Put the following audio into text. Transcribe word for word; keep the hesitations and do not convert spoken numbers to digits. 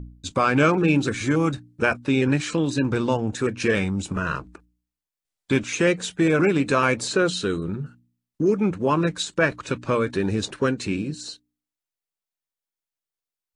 is by no means assured that the initials in belong to a James map. Did Shakespeare really die so soon? Wouldn't one expect a poet in his twenties?